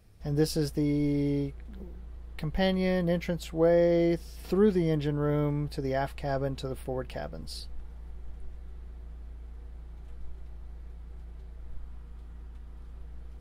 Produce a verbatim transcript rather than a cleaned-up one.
And this is the companion entranceway through the engine room to the aft cabin to the forward cabins.